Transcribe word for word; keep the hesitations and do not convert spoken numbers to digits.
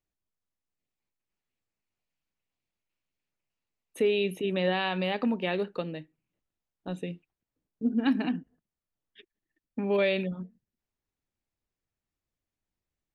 Sí, sí, me da, me da como que algo esconde, así. Bueno,